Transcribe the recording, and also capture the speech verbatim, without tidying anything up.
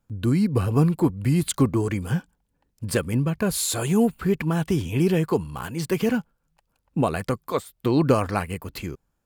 दुई भवनको बिचको डोरीमा जमिनबाट सयौँ फिट माथि हिँडिरहेको मानिस देखेर मलाई त कस्तो डर लागेको थियो।